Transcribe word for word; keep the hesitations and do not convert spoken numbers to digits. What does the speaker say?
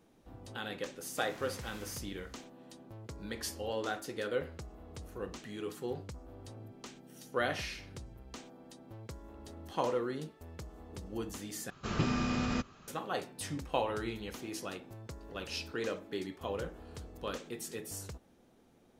and I get the cypress and the cedar. Mixed all that together for a beautiful, fresh, powdery, woodsy scent. It's not like too powdery in your face, like like straight up baby powder, but it's it's